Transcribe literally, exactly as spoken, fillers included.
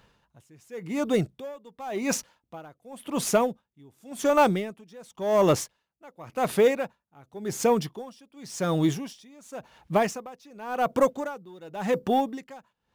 a ser seguido em todo o país para a construção e o funcionamento de escolas. Na quarta-feira, a Comissão de Constituição e Justiça vai sabatinar a Procuradora da República,